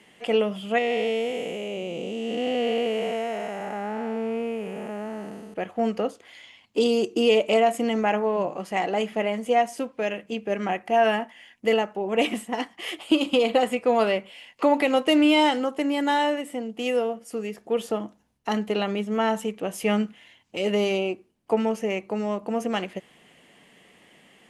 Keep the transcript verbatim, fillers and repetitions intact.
que los re super juntos. Y, y era, sin embargo, o sea, la diferencia súper, hipermarcada de la pobreza. Y era así como de, como que no tenía, no tenía nada de sentido su discurso ante la misma situación eh, de cómo se, cómo, cómo se manifestaba.